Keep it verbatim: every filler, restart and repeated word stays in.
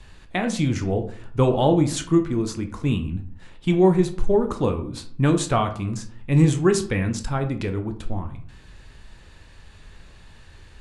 As usual, though always scrupulously clean, he wore his poor clothes, no stockings, and his wristbands tied together with twine.